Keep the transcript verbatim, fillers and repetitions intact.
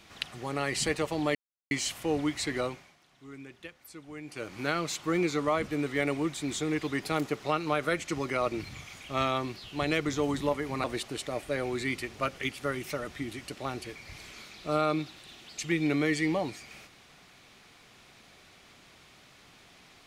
When I set off on my days four weeks ago, we were in the depths of winter. Now spring has arrived in the Vienna woods, and soon it'll be time to plant my vegetable garden. Um, my neighbours always love it when I harvest the stuff. They always eat it, but it's very therapeutic to plant it. Um, it's been an amazing month.